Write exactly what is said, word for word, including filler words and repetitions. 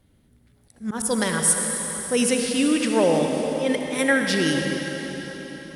Muscle mass plays a huge role in energy.